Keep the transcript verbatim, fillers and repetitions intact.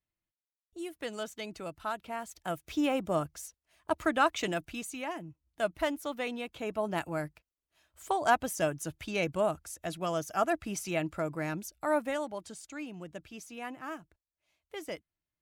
You've been listening to a podcast of P A Books, a production of P C N, the Pennsylvania Cable Network. Full episodes of P A Books, as well as other P C N programs, are available to stream with the P C N app. Visit